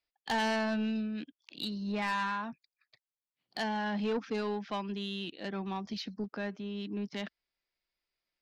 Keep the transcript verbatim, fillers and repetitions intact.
Um, ja, uh, heel veel van die romantische boeken die nu tegen